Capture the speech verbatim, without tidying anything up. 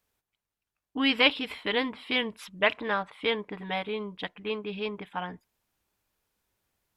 Widak i teffren deffir n tsebbalt neɣ deffir n tedmarin n Jacqueline Leehan di Fransa.